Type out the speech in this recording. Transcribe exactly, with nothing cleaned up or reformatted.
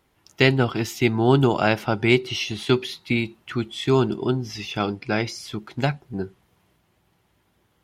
Dennoch ist die monoalphabetische Substitution unsicher und leicht zu knacken.